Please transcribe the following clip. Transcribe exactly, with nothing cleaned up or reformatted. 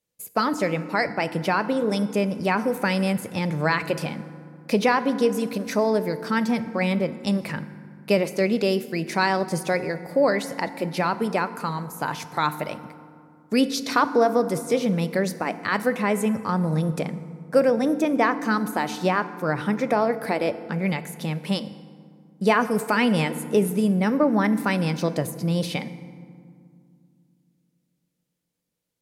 Sponsored in part by Kajabi, LinkedIn, Yahoo Finance, and Rakuten. Kajabi gives you control of your content, brand, and income. Get a thirty-day free trial to start your course at kajabi.com slash profiting. Reach top-level decision makers by advertising on LinkedIn. Go to linkedin.com slash yap for a one hundred dollars credit on your next campaign. Yahoo Finance is the number one financial destination.